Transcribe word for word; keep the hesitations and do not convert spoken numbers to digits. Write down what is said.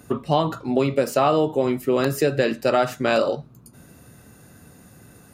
punk muy pesado con influencias del thrash metal.